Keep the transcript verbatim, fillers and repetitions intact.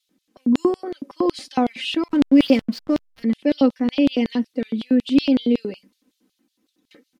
Boone co-stars Seann William Scott and fellow Canadian actor Eugene Levy.